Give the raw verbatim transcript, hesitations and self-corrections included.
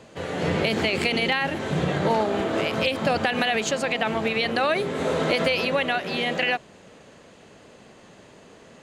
Este, generar un, esto tan maravilloso que estamos viviendo hoy. Este, y bueno, y entre los